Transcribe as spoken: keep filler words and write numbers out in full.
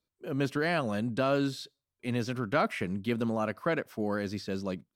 Mister Allen does, in his introduction, give them a lot of credit for, as he says, like